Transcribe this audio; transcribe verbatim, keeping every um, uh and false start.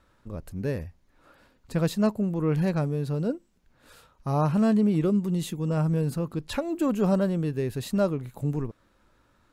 것 같은데 제가 신학 공부를 해가면서는 아 하나님이 이런 분이시구나 하면서 그 창조주 하나님에 대해서 신학을 공부를